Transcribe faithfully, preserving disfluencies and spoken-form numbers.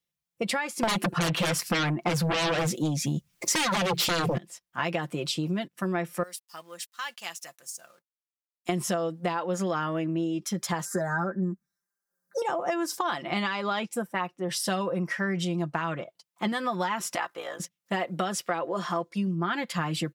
It tries to make the podcast fun as well as easy, so you get achievements. I got the achievement for my first published podcast episode. And so that was allowing me to test it out. And, you know, it was fun. And I liked the fact they're so encouraging about it. And then the last step is that Buzzsprout will help you monetize your